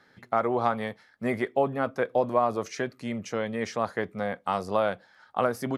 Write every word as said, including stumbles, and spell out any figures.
a rúhanie, nech je odňaté od vás so všetkým, čo je nešľachetné a zlé. Ale si buď